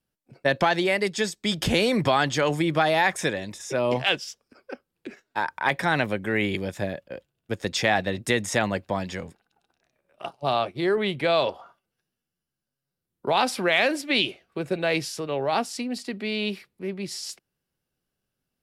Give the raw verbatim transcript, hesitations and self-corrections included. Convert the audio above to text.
that by the end it just became Bon Jovi by accident. So yes. I, I kind of agree with it, with the Chad that it did sound like Bon Jovi. Uh, here we go. Ross Ransby with a nice little. Ross seems to be maybe